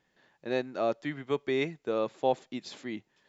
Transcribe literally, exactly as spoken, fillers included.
and then uh three people pay, the fourth eats free.